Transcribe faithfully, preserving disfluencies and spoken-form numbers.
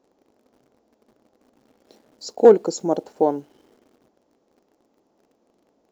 сколько смартфон